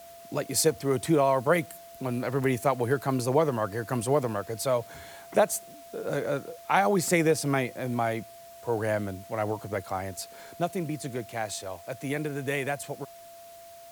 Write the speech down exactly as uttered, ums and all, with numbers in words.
let you sit through a two dollar break when everybody thought, well, here comes the weather market, here comes the weather market. So that's, uh, I always say this in my, in my program and when I work with my clients, nothing beats a good cash sale. At the end of the day, that's what we're